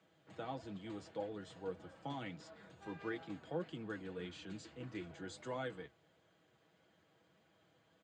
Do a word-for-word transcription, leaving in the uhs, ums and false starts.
thousand U S dollars worth of fines for breaking parking regulations and dangerous driving.